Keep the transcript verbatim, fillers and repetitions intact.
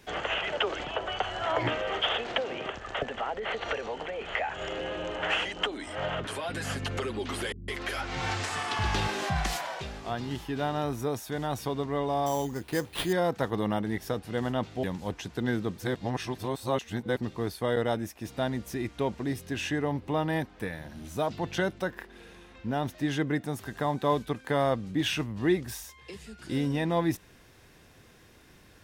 Hitový. Hitový dvadsaťprvog veka. Hitový dvadsaťprvog veka. A njih je danas za sve nas odabrala Olga Kepčija, tako da u narednih sat vremena od četrnaest do pet pomoću sačni tekme koje osvajaju radijske stanice i top liste širom planete. Za početak nam stiže britanska count autorka Bishop Briggs i njen novi